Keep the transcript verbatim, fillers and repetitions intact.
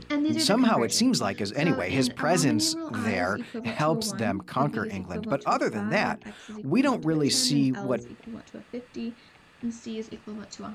And these are Somehow it seems like, as anyway, his presence there helps them conquer England. But other than that, we don't really see what... C is equivalent to